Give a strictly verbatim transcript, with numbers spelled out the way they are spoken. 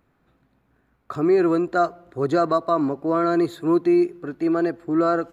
ખમીરવંતા ભોજા બાપા મકવાણાની સ્મૃતિ પ્રતિમાને ફુલહાર